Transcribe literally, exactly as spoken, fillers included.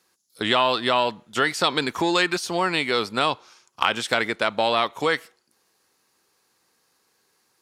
y'all y'all drink something in the Kool-Aid this morning? He goes, no, I just got to get that ball out quick.